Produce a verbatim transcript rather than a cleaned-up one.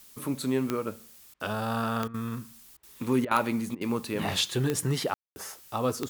funktionieren würde. Ähm. Wohl ja, wegen diesen Emo-Themen. Ja, Stimme ist nicht alles, aber es ist